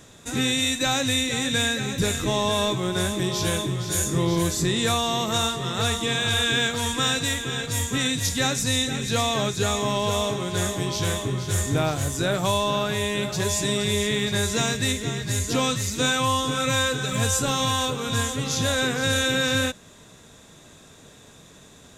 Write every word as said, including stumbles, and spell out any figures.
بی دلیل انتخاب نمیشه رو سیاهم اگه اومدی هیچ کس اینجا جواب نمیشه لحظه هایی که سینه زدی جزو عمرت حساب نمیشه